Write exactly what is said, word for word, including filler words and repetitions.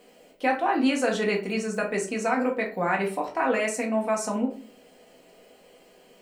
que atualiza as diretrizes da pesquisa agropecuária e fortalece a inovação no